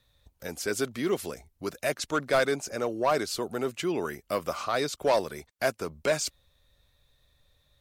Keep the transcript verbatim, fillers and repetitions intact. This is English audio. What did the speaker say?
and says it beautifully with expert guidance and a wide assortment of jewelry of the highest quality at the best